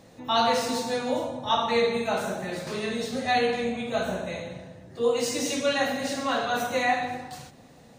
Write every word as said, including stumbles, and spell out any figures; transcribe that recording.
आगे इसमें वो अपडेट भी कर सकते हैं इसको, यानी इसमें एडिटिंग भी कर सकते हैं। तो इसकी सिंपल डेफिनेशन हमारे पास क्या है,